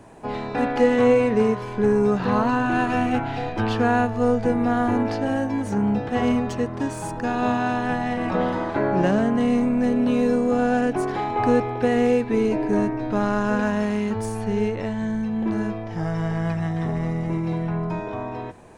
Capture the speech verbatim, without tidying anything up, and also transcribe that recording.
The daily flew high, traveled the mountains and painted the sky, learning the new words, good baby, goodbye, it's the end.